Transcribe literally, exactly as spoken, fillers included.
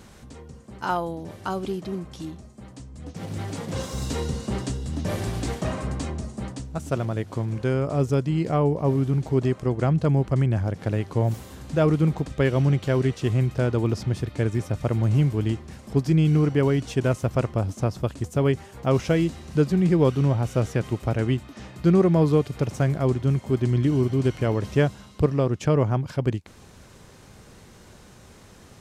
او اوریدونکي. السلام علیکم. د ازادي او اوریدونکو د پروګرام ته مو په مینه هرکلی کوم. د اوریدونکو په پیغامونو کې اوري چې هند ته د ولسمشر کرزي سفر مهم بولي، خو ځینې نور بیا وایي چې دا سفر په حساس وخت کې شوی او شاید د ځینو هیوادونو حساسیت وپاروي. د نورو موضوعاتو ترڅنګ اوریدونکو د ملي اردو د پیاوړتیا پر لارو چارو هم خبرې